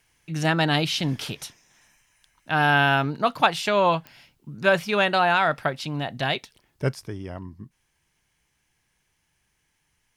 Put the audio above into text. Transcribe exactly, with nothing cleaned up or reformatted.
examination kit. Um, not quite sure. Both you and I are approaching that date. That's the um,